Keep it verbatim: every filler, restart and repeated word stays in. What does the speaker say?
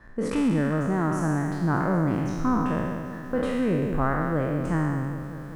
The stranger was now summoned not only as prompter, but to read part of Lady Town.